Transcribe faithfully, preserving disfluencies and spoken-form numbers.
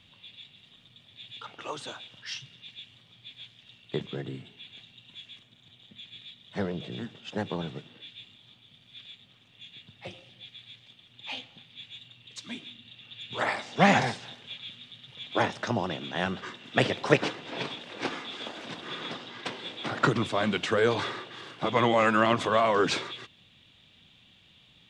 Come closer. Shh. Get ready. Harrington, Snap Oliver. Hey. Hey. It's me. Wrath. Wrath. Wrath, come on in, man. Make it quick. I couldn't find the trail. I've been wandering around for hours.